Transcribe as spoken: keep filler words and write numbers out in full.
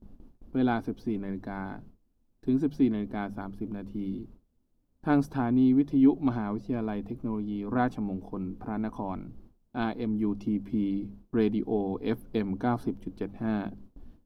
เวลา สิบสี่นาฬิกา ถึง สิบสี่นาฬิกาสามสิบนาที ทางสถานีวิทยุมหาวิทยาลัยเทคโนโลยีราชมงคลพระนคร อาร์ เอ็ม ยู ที พี Radio เอฟ เอ็ม เก้าสิบจุดเจ็ดห้า